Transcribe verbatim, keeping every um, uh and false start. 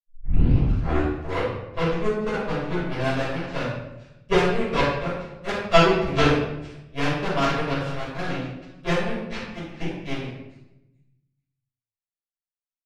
पदव्युत्तर पदवी मिळाल्यानंतर त्यांनी डॉक्टर एम अरुण ढिगरे यांच्या मार्गदर्शनाखाली त्यांनी टिप्पणी केली.